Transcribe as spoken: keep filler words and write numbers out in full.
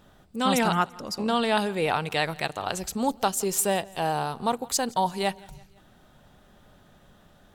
Nostan hattua sulle. Ne oli ihan hyviä ainakin ekakertalaiseksi. Mutta siis se äh, Markuksen ohje